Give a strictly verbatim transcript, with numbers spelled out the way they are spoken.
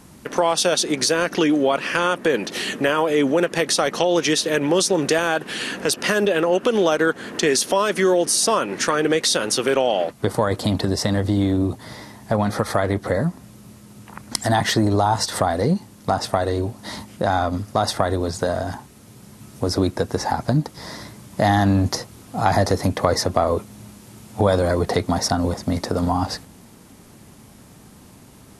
To process exactly what happened. Now a Winnipeg psychologist and Muslim dad has penned an open letter to his five-year-old son, trying to make sense of it all. Before I came to this interview, I went for Friday prayer. And actually last Friday, last Friday, um, last Friday was the, was the week that this happened. And I had to think twice about whether I would take my son with me to the mosque.